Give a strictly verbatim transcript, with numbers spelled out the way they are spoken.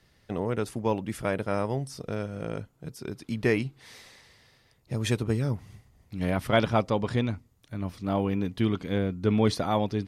Hoor, dat voetbal op die vrijdagavond, uh, het, het idee. Ja, hoe zit het bij jou? Ja, ja, vrijdag gaat het al beginnen. En of het nou in natuurlijk uh, de mooiste avond is